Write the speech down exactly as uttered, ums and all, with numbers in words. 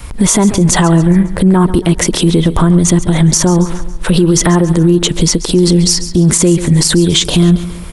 The sentence, however, could not be executed upon Mazeppa himself, for he was out of the reach of his accusers, being safe in the Swedish camp.